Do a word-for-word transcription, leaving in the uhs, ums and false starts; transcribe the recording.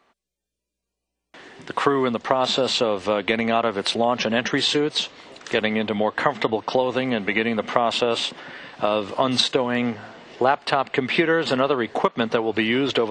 The crew in the process of uh, getting out of its launch and entry suits, getting into more comfortable clothing, and beginning the process of unstowing laptop computers and other equipment that will be used over